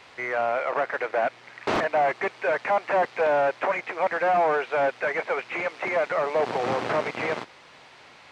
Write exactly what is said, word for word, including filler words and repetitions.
The, uh, a record of that. And uh, good uh, contact uh, twenty-two hundred hours, uh, I guess that was G M T or local, or probably G M T.